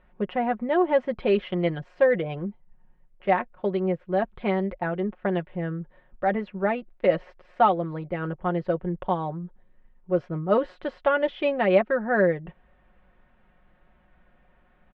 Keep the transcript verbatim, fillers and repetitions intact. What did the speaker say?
which I have no hesitation in asserting, Jack, holding his left hand out in front of him, brought his right fist solemnly down upon his open palm. It was the most astonishing I ever heard.